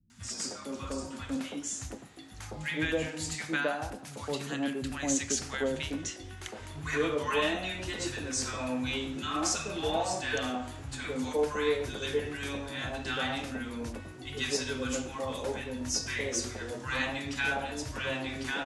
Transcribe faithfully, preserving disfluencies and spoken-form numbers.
This is Code Twin Peaks. Three bedrooms, two baths, fourteen hundred twenty-six square feet. We have a brand new kitchen in this home. We knocked some walls down to incorporate the living room and the dining room. It gives it a much more open space. We have brand new cabinets, brand new cabinets.